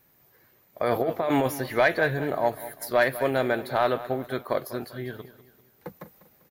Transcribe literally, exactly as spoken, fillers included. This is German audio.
Europa muss sich weiterhin auf zwei fundamentale Punkte konzentrieren.